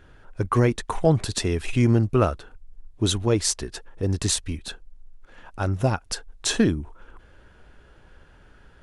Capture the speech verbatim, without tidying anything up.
A great quantity of human blood was wasted in the dispute, and that, too,